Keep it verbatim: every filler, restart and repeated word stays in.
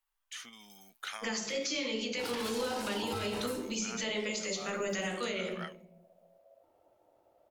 Gaztetxeen egiteko moduak balio baitu bizitzaren beste esparruetarako ere.